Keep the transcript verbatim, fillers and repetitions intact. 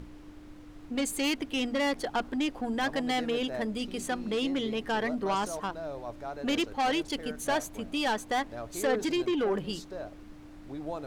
में सेहत केंद्र च अपने खूना कन्नै मेल खंदी किस्म नहीं मिलने कारण दुआस हा। मेरी फौरी चिकित्सा स्थिति आस्तै सर्जरी दी लोड़ ही।